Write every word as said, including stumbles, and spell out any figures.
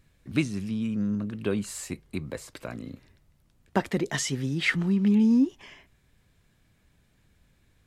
Vyzvím, kdo jsi i bez ptaní. Pak tedy asi víš, můj milý,